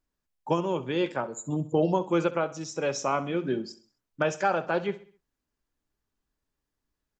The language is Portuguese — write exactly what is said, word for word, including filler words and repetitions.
Quando vê, cara, se não for uma coisa pra desestressar, meu Deus. Mas, cara, tá de.